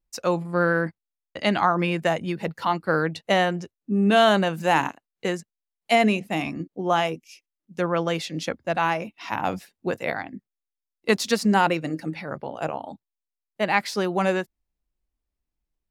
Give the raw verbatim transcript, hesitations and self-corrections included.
over an army that you had conquered. And none of that is anything like the relationship that I have with Aaron. It's just not even comparable at all. And actually, one of the